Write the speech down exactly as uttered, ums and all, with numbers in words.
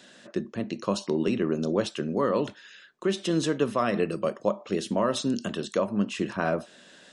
Pentecostal leader in the Western world, Christians are divided about what place Morrison and his government should have